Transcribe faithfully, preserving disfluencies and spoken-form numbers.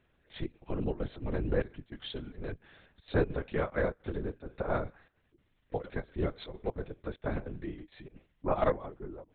on mulle semmoinen merkityksellinen. Sen takia ajattelin, että tämä podcast-jakso lopetettaisiin tähän biisiin. Mä arvaan kyllä.